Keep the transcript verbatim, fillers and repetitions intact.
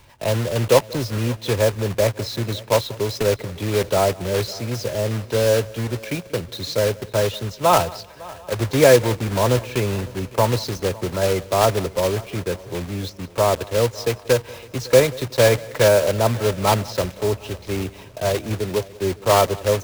And, and doctors need to have them back as soon as possible so they can do a diagnosis and uh, do the treatment to save the patient's lives. Uh, the D A will be monitoring the promises that were made by the laboratory that will use the private health sector. It's going to take uh, a number of months, unfortunately, uh, even with the private health